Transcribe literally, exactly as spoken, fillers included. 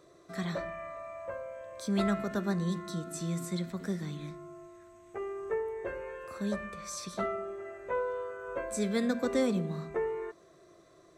から、君の言葉に一喜一憂する僕がいる。恋って不思議。自分のことよりも